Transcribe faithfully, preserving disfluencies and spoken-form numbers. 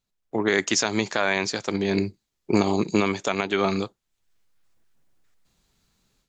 porque quizás mis cadencias también no, no me están ayudando.